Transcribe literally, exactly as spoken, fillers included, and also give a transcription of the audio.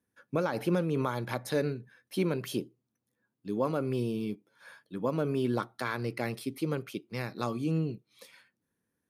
เมื่อไหร่ที่มันมี mind pattern ที่มันผิดหรือว่ามันมีหรือว่ามันมีหลักการในการคิดที่มันผิดเนี่ยเรายิ่ง